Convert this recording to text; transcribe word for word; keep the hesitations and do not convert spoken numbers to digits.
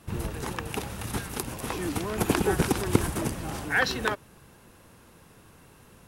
Actually not.